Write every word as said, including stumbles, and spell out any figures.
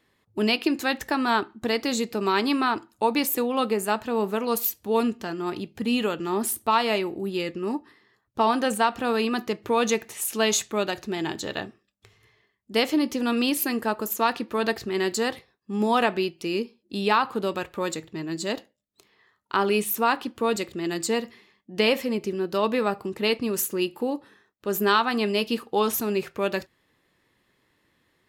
U nekim tvrtkama, pretežito manjima, obje se uloge zapravo vrlo spontano i prirodno spajaju u jednu, pa onda zapravo imate project slash product menadžere. Definitivno mislim kako svaki product manager mora biti i jako dobar project manager, ali svaki project manager definitivno dobiva konkretniju sliku poznavanjem nekih osnovnih product